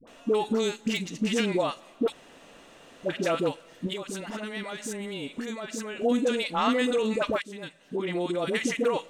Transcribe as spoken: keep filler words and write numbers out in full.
또 그 기준과 할지라도 이것은 하나님의 말씀이니 그 말씀을 온전히 아멘으로 응답할 수 있는 우리 모두가 될 수 있도록